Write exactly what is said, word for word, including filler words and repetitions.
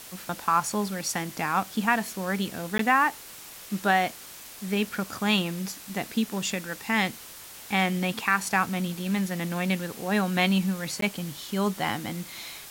apostles were sent out. He had authority over that, but they proclaimed that people should repent, and they cast out many demons and anointed with oil many who were sick and healed them. And